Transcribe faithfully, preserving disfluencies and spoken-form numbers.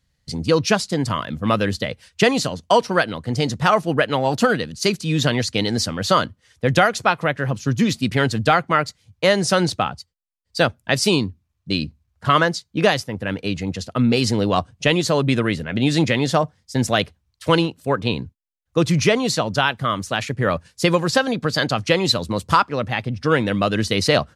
Deal just in time for Mother's Day. Genucel's Ultra Retinol contains a powerful retinol alternative. It's safe to use on your skin in the summer sun. Their dark spot corrector helps reduce the appearance of dark marks and sunspots. So I've seen the comments. You guys think that I'm aging just amazingly well. Genucel would be the reason. I've been using Genucel since like twenty fourteen. Go to Genucel.com slash Shapiro. Save over seventy percent off Genucel's most popular package during their Mother's Day sale.